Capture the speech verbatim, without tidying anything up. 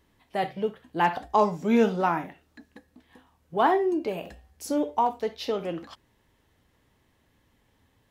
that looked like a real lion. One day, two of the children